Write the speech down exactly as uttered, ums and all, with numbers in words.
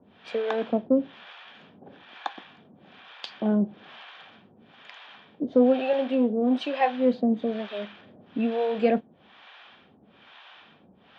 C'est vrai, Coco. Um, so what you're gonna do, once you have your sensors in here, you will get a